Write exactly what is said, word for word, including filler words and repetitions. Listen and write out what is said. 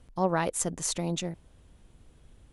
"All right," said the stranger.